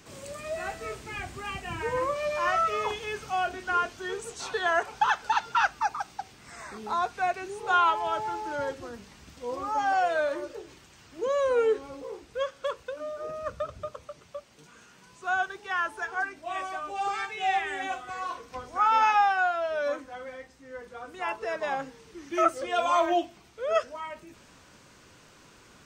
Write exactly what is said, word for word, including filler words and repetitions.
That is my brother. And he is holding on to his chair. After the storm, what to do it for? Whoa! Woo! So the guy said, hurricane down here. Whoa! Me I tell you. This year I hope.